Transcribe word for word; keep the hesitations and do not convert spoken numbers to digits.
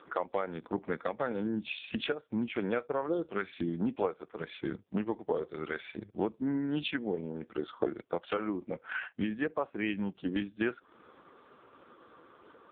компании, крупные компании, они сейчас ничего не отправляют в Россию, не платят в Россию, не покупают из России. Вот ничего не происходит, абсолютно. Везде посредники, везде...